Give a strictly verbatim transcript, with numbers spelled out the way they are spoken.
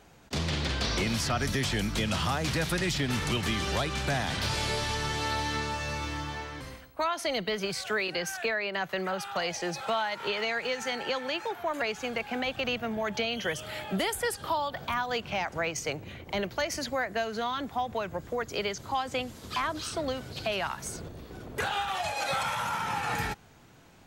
Inside Edition in high definition will be right back. Crossing a busy street is scary enough in most places, but there is an illegal form of racing that can make it even more dangerous. This is called alley cat racing, and in places where it goes on, Paul Boyd reports it is causing absolute chaos.